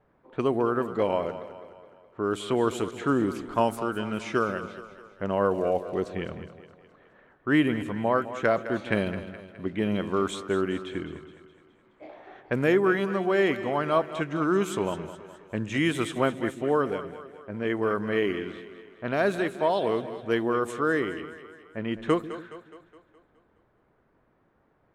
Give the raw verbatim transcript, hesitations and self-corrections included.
to the Word of God for a source of truth, comfort, and assurance in our walk with Him. Reading from Mark chapter ten, beginning at verse thirty-two. And they were in the way going up to Jerusalem, and Jesus went before them, and they were amazed. And as they followed, they were afraid. And he took